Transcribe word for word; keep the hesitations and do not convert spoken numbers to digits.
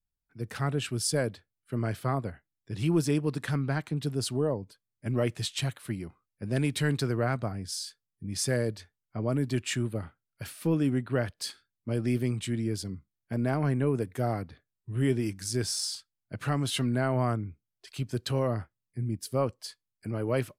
The Kaddish was said for my father, that he was able to come back into this world and write this check for you. And then he turned to the rabbis and he said, I want to do tshuva. I fully regret my leaving Judaism. And now I know that God really exists. I promise from now on to keep the Torah and mitzvot. And my wife